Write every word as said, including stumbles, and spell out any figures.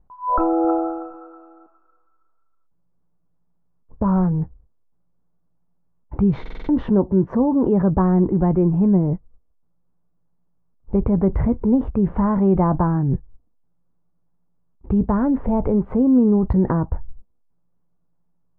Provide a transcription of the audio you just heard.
Bahn. Die Sternschnuppen zogen ihre Bahn über den Himmel. Bitte betritt nicht die Fahrräderbahn. Die Bahn fährt in zehn Minuten ab.